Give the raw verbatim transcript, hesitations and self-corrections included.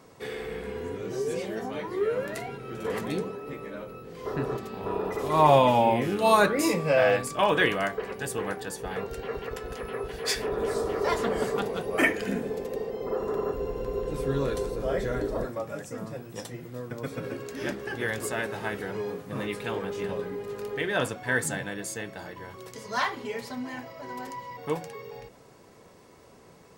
Maybe? Oh, what? Oh, there you are. This will work just fine. Just realized there's a giant heart in the background. Yep, you're inside the Hydra, and then you kill him at the end. Maybe that was a parasite and I just saved the Hydra. Is Lad here somewhere, by the way? Who?